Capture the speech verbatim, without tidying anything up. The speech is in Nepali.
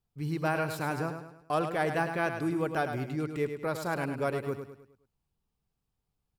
बिहीबार साँझ अल कायदाका दुईवटा भिडियो टेप प्रसारण गरेको